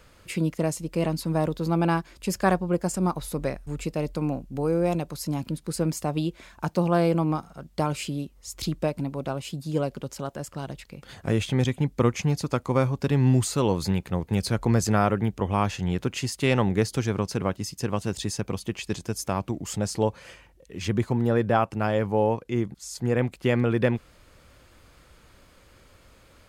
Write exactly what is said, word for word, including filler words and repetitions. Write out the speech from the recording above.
Učení, které se týkají ransomwareu. To znamená, Česká republika sama o sobě vůči tady tomu bojuje nebo se nějakým způsobem staví a tohle je jenom další střípek nebo další dílek do celé té skládačky. A ještě mi řekni, proč něco takového tedy muselo vzniknout, něco jako mezinárodní prohlášení. Je to čistě jenom gesto, že v roce dva tisíce dvacet tři se prostě čtyřicet států usneslo, že bychom měli dát najevo i směrem k těm lidem.